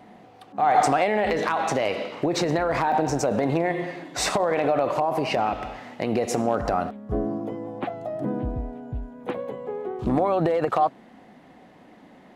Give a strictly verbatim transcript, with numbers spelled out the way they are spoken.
All right, so my internet is out today, which has never happened since I've been here. So we're gonna go to a coffee shop and get some work done. Memorial Day, the coffee